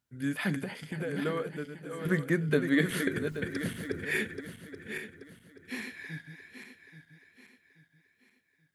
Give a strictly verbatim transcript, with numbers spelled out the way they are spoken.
بيضحك ضحك كده اللي هو ساذج جدا بجد.